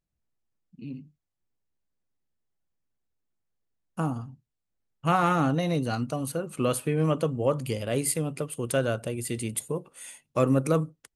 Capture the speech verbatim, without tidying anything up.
हम्म, हाँ हाँ हाँ, नहीं नहीं जानता हूँ सर। फिलोसफी में मतलब बहुत गहराई से मतलब सोचा जाता है किसी चीज को। और मतलब